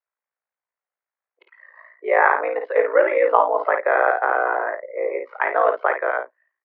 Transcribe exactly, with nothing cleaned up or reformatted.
Yeah, I mean, it's, it really is almost like a, uh, it's, I know it's like a,